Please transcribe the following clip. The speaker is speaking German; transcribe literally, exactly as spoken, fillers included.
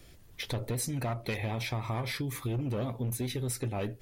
Stattdessen gab der Herrscher Haarschuf Rinder und sicheres Geleit.